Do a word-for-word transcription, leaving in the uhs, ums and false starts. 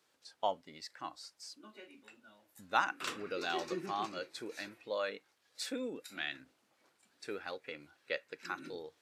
of these costs. Not anymore, no. That would allow the farmer to employ two men to help him get the cattle